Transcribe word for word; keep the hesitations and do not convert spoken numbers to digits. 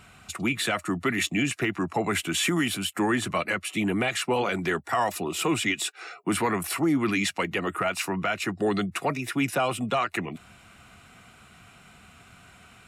Weeks after a British newspaper published a series of stories about Epstein and Maxwell and their powerful associates, was one of three released by Democrats from a batch of more than twenty-three thousand documents.